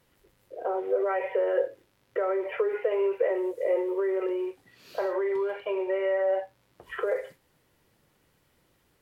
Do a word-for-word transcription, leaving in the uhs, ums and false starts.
um, the writer going through things and, and really kind of reworking their script.